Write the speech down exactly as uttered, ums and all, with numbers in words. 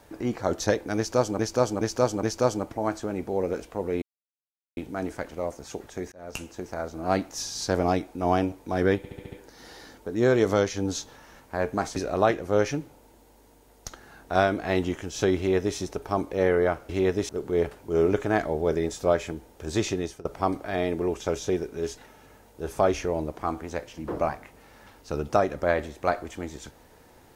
Ecotech. Now this doesn't this doesn't this doesn't this doesn't apply to any boiler that's probably manufactured after sort of two thousand, two thousand eight, seven, eight, nine maybe. But the earlier versions had massive. A later version, um, and you can see here this is the pump area here. This that we're we're looking at, or where the installation position is for the pump, and we'll also see that there's the fascia on the pump is actually black. So the data badge is black, which means it's a